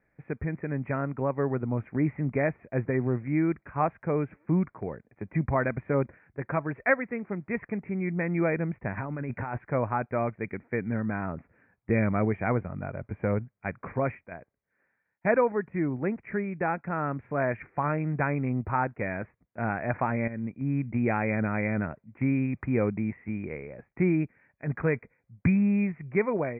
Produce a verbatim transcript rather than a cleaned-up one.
Lisa Pinson and John Glover were the most recent guests as they reviewed Costco's food court. It's a two-part episode that covers everything from discontinued menu items to how many Costco hot dogs they could fit in their mouths. Damn, I wish I was on that episode. I'd crush that. Head over to linktree.com slash fine dining podcast, uh, F I N E D I N I N G P O D C A S T, and click Bees Giveaway